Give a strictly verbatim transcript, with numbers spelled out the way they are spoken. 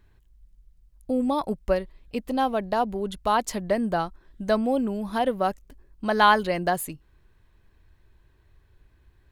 ਉਮਾ ਉਪਰ ਇਤਨਾ ਵੱਡਾ ਬੋਝ ਪਾ ਛੱਡਣ ਦਾ ਦੱਮੋਂ ਨੂੰ ਹਰ ਵਕਤ ਮਲਾਲ ਰਹਿੰਦਾ ਸੀ.